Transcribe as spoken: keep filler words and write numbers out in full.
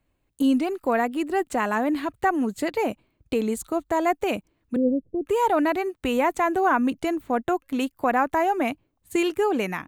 ᱤᱧᱨᱮᱱ ᱠᱚᱲᱟ ᱜᱤᱫᱽᱨᱟᱹ ᱪᱟᱞᱟᱣᱮᱱ ᱦᱟᱯᱛᱟ ᱢᱩᱪᱟᱹᱫ ᱨᱮ ᱴᱮᱞᱤᱥᱠᱳᱯ ᱛᱟᱞᱟᱛᱮ ᱵᱨᱤᱦᱚᱥᱯᱚᱛᱤ ᱟᱨ ᱚᱱᱟᱨᱮᱱ ᱯᱮᱭᱟ ᱪᱟᱸᱫᱳᱣᱟᱜ ᱢᱤᱫᱴᱟᱝ ᱯᱷᱚᱴᱚ ᱠᱞᱤᱠ ᱠᱚᱨᱟᱣ ᱛᱟᱭᱚᱢᱮ ᱥᱤᱞᱜᱟᱹᱣ ᱞᱮᱱᱟ ᱾